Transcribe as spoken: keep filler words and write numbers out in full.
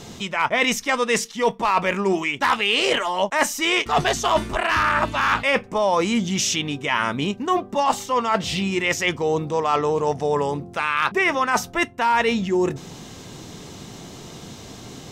Hai rischiato di schioppare per lui. Davvero? Eh sì. Come sono brava. E poi gli Shinigami non possono agire secondo la loro volontà. Devono aspettare gli ordini